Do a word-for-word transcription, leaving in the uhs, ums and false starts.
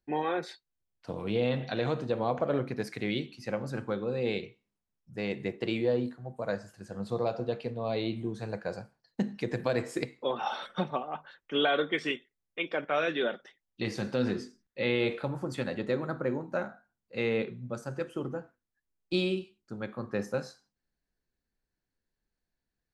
¿Cómo vas? Todo bien. Alejo, te llamaba para lo que te escribí. Quisiéramos el juego de, de, de trivia ahí como para desestresarnos un rato ya que no hay luz en la casa. ¿Qué te parece? Oh, claro que sí. Encantado de ayudarte. Listo, entonces, eh, ¿cómo funciona? Yo te hago una pregunta eh, bastante absurda y tú me contestas